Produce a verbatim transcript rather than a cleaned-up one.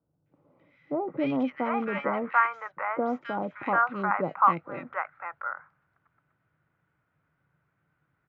Where can I find the best stir-fried pork with black pepper?